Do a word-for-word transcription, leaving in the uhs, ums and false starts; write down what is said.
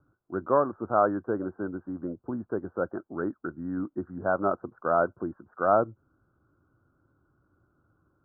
Regardless of how you're taking us in this evening, please take a second, rate, review. If you have not subscribed, please subscribe.